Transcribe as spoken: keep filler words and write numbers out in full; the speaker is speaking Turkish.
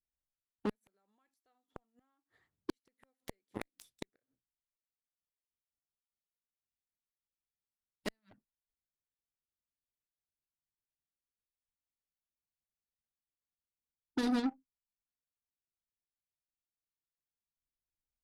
Mesela maçtan sonra işte köfte ekmek gibi. Evet. Hı hı.